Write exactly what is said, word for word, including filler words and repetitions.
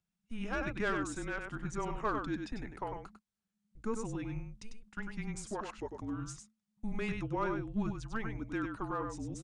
He had a garrison after his own heart at Tinneconk, guzzling, deep-drinking swashbucklers, who made the wild woods ring with their carousals,